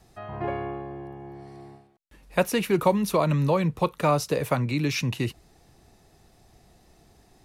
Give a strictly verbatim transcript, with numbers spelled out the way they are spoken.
Herzlich willkommen zu einem neuen Podcast der Evangelischen Kirche.